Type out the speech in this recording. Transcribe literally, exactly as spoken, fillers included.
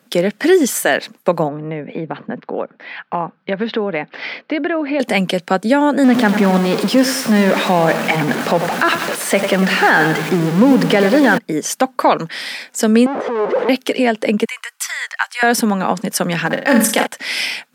repriser på gång nu i Vattnet går. Ja, jag förstår det. Det beror helt enkelt på att jag, Nina Campioni, just nu har en pop-up second hand i Modgallerian i Stockholm. Så min tid räcker helt enkelt inte tid att göra så många avsnitt som jag hade önskat.